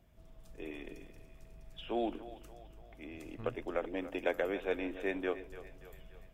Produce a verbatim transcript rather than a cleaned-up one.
eh, sur, y particularmente la cabeza del incendio